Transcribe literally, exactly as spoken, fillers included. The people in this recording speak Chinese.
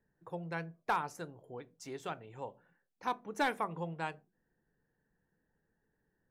空单大胜回结算了以后，它不再放空单，